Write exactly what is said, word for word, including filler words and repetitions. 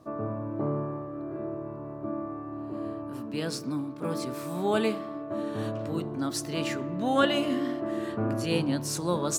В бездну против воли, путь навстречу боли, где нет слова